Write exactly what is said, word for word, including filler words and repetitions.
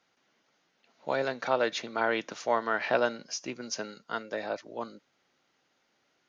While in college he married the former Helen Stevenson and they had one daughter.